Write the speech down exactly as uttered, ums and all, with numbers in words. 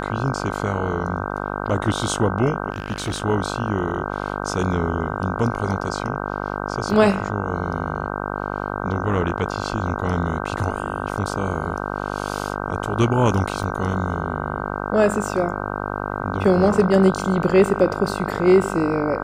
cuisine, c'est faire euh, bah, que ce soit bon et puis que ce soit aussi euh, ça a une, une bonne présentation. Ça, c'est ouais. toujours. Euh... Donc voilà, les pâtissiers, ils ont quand même. Et puis quand ils font ça euh, à tour de bras, donc ils ont quand même. Euh... Ouais, c'est sûr. Donc, puis au moins, c'est bien équilibré, c'est pas trop sucré, c'est. Ouais.